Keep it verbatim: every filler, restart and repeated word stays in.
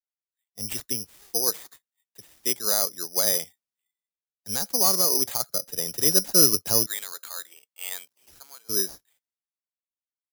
and just being forced to figure out your way. And that's a lot about what we talk about today. And today's episode is with Pellegrino Riccardi, and he's someone who is